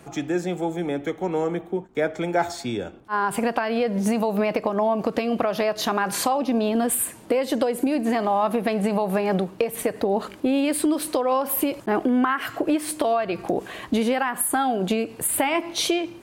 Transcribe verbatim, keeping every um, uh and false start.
de Desenvolvimento Econômico, Kathleen Garcia. A Secretaria de Desenvolvimento Econômico tem um projeto chamado Sol de Minas. Desde dois mil e dezenove vem desenvolvendo esse setor e isso nos trouxe, né, um marco histórico de geração de sete